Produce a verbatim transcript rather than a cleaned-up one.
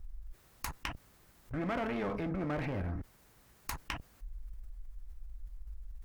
Dwe mar ariyo en dwe mar hera.